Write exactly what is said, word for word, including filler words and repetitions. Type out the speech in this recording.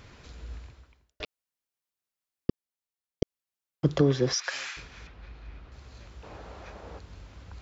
Кутузовская.